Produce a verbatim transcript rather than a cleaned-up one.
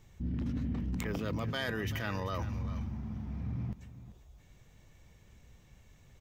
because uh, my battery's kind of low.